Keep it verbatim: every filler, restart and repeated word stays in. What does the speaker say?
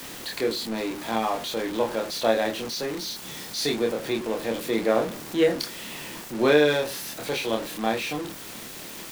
It gives me power to look at state agencies, see whether people have had a fair go. Yeah. With official information,